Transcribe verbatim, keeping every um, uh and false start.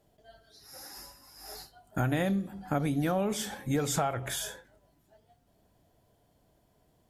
Anem a Vinyols i els Arcs.